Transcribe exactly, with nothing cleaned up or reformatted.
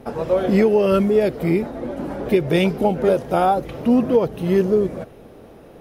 E o A M E aqui, que vem completar tudo aquilo